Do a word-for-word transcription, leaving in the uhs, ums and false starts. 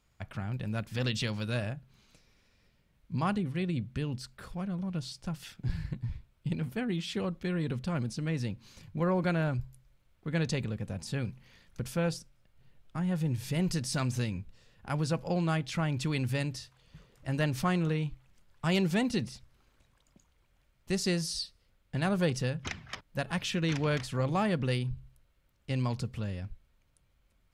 background in that village over there, Madi really builds quite a lot of stuff in a very short period of time. It's amazing. We're all gonna we're gonna take a look at that soon. But first, I have invented something. I was up all night trying to invent, and then finally I invented. This is an elevator that actually works reliably in multiplayer.